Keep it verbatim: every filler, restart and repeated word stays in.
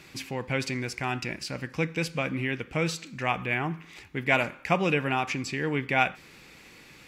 for posting this content. So if I click this button here, the post drop down, we've got a couple of different options here. We've got